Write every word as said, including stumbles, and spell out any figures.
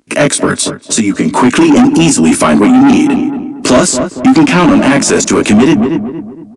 experts, so you can quickly and easily find what you need. Plus, you can count on access to a committed